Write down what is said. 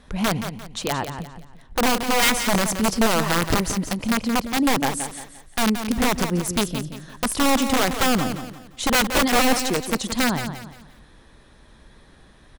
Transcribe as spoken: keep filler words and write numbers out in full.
Perhaps, she added, but my curiosity must be to know how a person unconnected with any of us, and, comparatively speaking, a stranger to our family, should have been announced to you at such a time.